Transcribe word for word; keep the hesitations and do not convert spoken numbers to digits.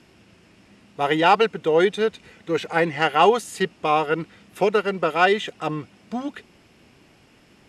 Variabel bedeutet, durch einen herausziehbaren vorderen Bereich am Bug